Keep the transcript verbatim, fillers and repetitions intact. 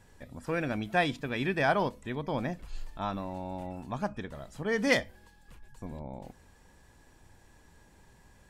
そういうのが見たい人がいるであろうっていうことをね、あのー、分かってるから。それで、その、